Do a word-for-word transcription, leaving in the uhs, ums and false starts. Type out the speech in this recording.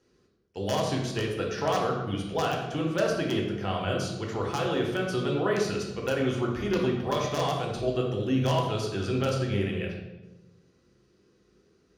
The lawsuit states that Trotter, who's black, to investigate the comments, which were highly offensive and racist, but that he was repeatedly brushed off and told that the league office is investigating it.